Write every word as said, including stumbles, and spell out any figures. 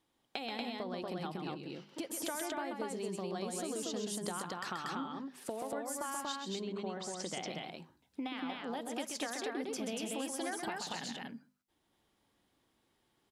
And Belay can help you. Get started by visiting belaysolutions.com forward slash mini course today. Now, let's get started with today's listener question.